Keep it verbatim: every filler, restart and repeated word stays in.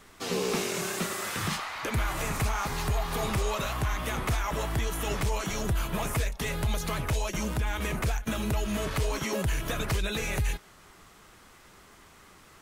The mountain top, walk on water, I got power, feel so royal. One second, I'ma strike for you, diamond platinum, no more for you. That adrenaline.